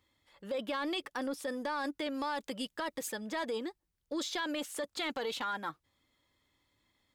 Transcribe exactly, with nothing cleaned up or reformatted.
वैज्ञानिक अनुसंधान ते म्हारत गी घट्ट समझा दे न, उस शा में सच्चैं परेशान आं।